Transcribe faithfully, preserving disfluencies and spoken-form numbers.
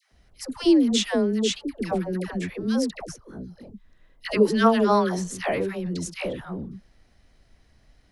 His queen had shown that she could govern the country most excellently, and it was not at all necessary for him to stay at home.